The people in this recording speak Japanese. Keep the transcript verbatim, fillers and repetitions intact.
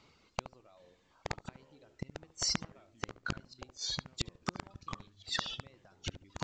夜空を赤い日が点滅しながら旋回し、じゅっぷんおきに照明弾がゆっく